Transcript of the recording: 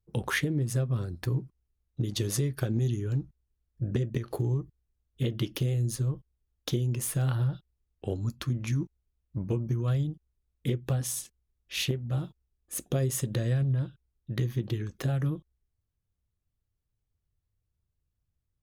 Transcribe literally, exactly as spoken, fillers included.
okushemeza abantu ni Jose Chameleone, Bebe Cool, Eddy Kenzo, King Saha, Omutuju, Bobi Wine, Epas, Sheba, Spice Diana, David Lutalo,